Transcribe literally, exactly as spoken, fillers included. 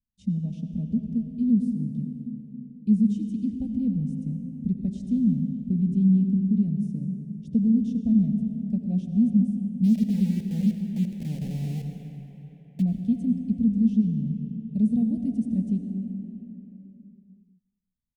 на ваши продукты или услуги. Изучите их потребности, предпочтения, поведение и конкуренцию, чтобы лучше понять, как ваш бизнес может удовлетворить их требования. Маркетинг и продвижение. Разработайте стратегию.